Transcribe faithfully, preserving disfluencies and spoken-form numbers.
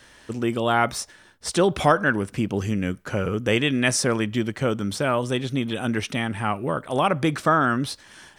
with Legal Apps still partnered with people who knew code. They didn't necessarily do the code themselves. They just needed to understand how it worked. A lot of big firms